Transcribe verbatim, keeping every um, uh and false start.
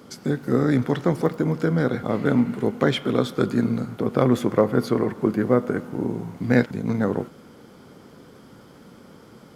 este că importăm foarte multe mere. Avem vreo paisprezece la sută din totalul suprafețelor cultivate cu mere din Uniunea Europeană.